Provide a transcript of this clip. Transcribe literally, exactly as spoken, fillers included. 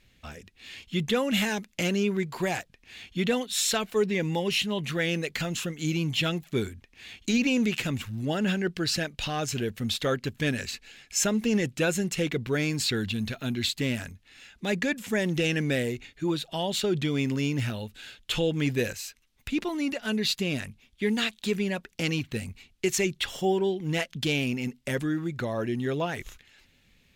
You don't have any regret. You don't suffer the emotional drain that comes from eating junk food. Eating becomes one hundred percent positive from start to finish, something it doesn't take a brain surgeon to understand. My good friend Dana May, who was also doing Lean Health, told me this. People need to understand you're not giving up anything. It's a total net gain in every regard in your life.